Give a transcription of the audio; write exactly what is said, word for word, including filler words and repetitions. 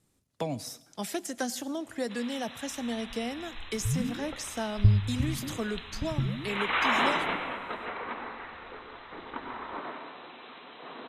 pense. En fait, c'est un surnom que lui a donné la presse américaine, et c'est vrai que ça illustre le poids et le pouvoir